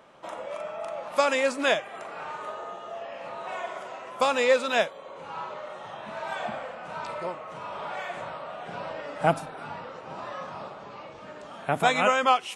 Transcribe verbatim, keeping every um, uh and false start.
Funny, isn't it? Funny, isn't it? Thank you very much.